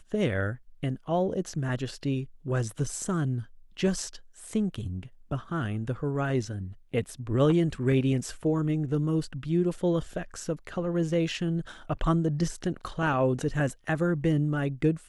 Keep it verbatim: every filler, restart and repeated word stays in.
There, in all its majesty, was the sun, just sinking behind the horizon, its brilliant radiance forming the most beautiful effects of colorization upon the distant clouds it has ever been my good